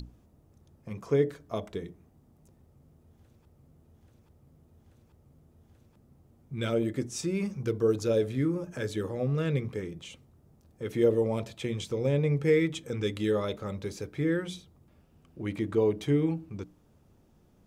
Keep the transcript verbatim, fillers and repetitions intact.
and click Update. Now you could see the bird's eye view as your home landing page. If you ever want to change the landing page and the gear icon disappears, we could go to the